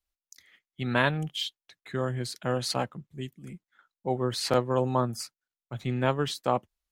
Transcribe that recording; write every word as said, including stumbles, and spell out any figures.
He managed to cure his R S I completely over several months, but he never stopped